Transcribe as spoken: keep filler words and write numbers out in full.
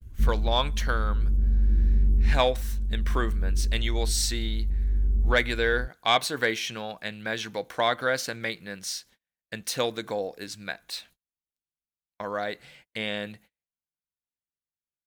for long-term health improvements, and you will see regular, observational, and measurable progress and maintenance until the goal is met. All right? And